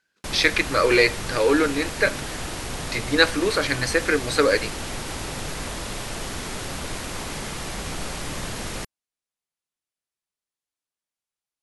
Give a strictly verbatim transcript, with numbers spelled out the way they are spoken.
شركه مقاولات هقول له ان انت تدينا فلوس عشان نسافر المسابقه دي.